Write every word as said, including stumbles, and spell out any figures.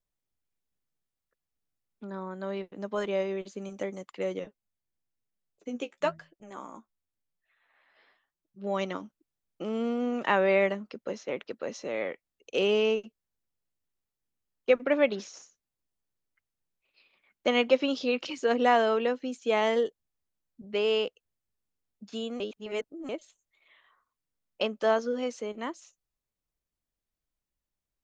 No, no, vi- no podría vivir sin internet, creo yo. ¿Sin TikTok? No. Bueno, mm, a ver, ¿qué puede ser? ¿Qué puede ser? Eh, ¿qué preferís? ¿Tener que fingir que sos la doble oficial de Jean Elizabeth en todas sus escenas